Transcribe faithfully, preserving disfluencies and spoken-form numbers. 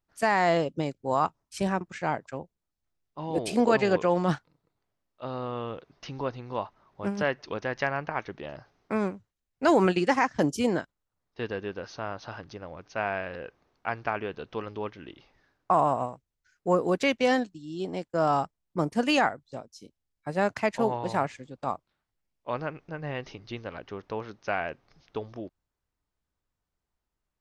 在美国新罕布什尔州，有哦听过这个哦，州吗？呃，听过听过，我嗯在我在加拿大这边。嗯，那我们离得还很近呢。对的对的，算算很近了，我在安大略的多伦多这里。哦哦哦，我我这边离那个蒙特利尔比较近，好像开车五个小哦时就到了。哦，那那那也挺近的了，就都是在东部。